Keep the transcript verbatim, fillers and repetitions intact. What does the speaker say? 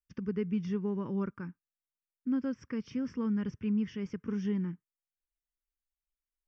чтобы добить живого орка, но тот вскочил, словно распрямившаяся пружина.